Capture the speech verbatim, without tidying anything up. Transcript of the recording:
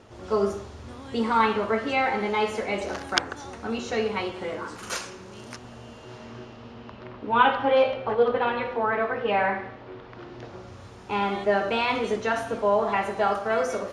goes behind over here and the nicer edge up front. Let me show you how you put it on. You want to put it a little bit on your forehead over here, and the band is adjustable, it has a Velcro, so